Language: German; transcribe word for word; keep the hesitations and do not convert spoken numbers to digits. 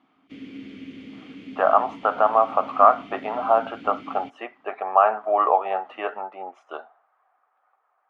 Der Amsterdamer Vertrag beinhaltet das Prinzip der gemeinwohlorientierten Dienste.